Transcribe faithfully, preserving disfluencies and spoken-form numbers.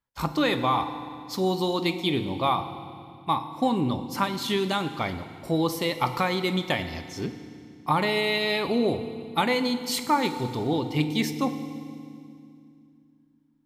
例えば想像できるのが、まあ、本の最終段階の構成赤入れみたいなやつ、あれをあれに近いことをテキスト